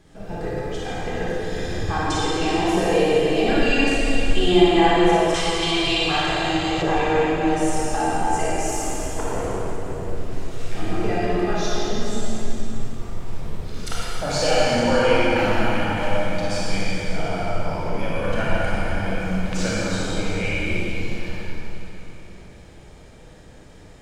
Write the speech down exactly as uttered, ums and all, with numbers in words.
a good perspective um, to the panels that they did the interviews, and that resulted in a recommended hiring list of six. I don't know if you have any questions. Our staffing great. Um, I anticipate uh, well, we have a retirement coming in December, so we eighty.